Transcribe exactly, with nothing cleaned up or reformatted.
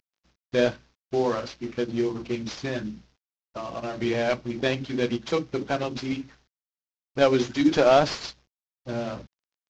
death for us because he overcame sin uh, on our behalf. We thank you that he took the penalty that was due to us uh,